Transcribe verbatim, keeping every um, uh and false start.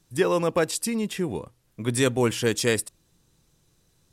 сделано почти ничего, где большая часть